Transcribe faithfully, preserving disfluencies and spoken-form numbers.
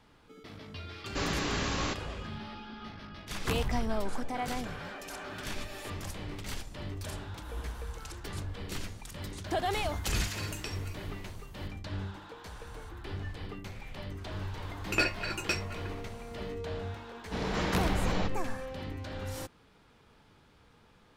警戒は怠らないわよ。とどめよ。